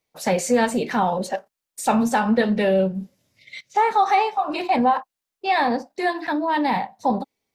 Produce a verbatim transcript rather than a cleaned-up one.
ใส่เสื้อสีเทาซ้ำๆเดิมๆใช่เขาให้ความคิดเห็นว่าเนี่ยเรื่องทั้งวันอ่ะผม